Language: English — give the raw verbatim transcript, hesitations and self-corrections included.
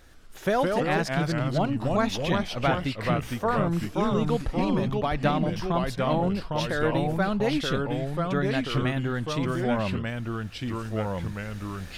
failed, failed to ask, ask even one question, question about the about confirmed, the confirmed illegal payment by Donald Trump's own Trump's charity, own foundation, charity foundation during that Commander-in-Chief forum.